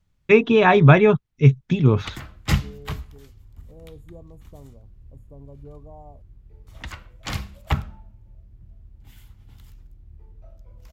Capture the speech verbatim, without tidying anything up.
Sé que hay varios estilos. Eh, se llama Ashtanga. Ashtanga Yoga